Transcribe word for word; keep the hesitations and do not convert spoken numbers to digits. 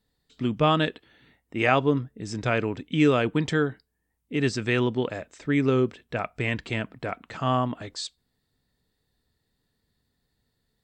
Bluebonnet. The album is entitled Eli Winter. It is available at three lobed dot bandcamp dot com. I expect